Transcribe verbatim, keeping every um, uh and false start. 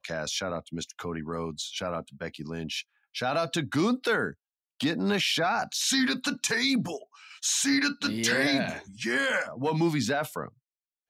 podcast. Shout out to Mister Cody Rhodes. Shout out to Becky Lynch. Shout out to Gunther getting a shot. Seat at the table. Seat at the yeah. table. Yeah. What movie's that from?